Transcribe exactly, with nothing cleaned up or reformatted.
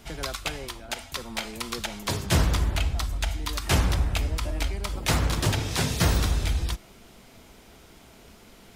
ఇక్కడ తప్పదే ఇక మరి ఏం చేద్దాం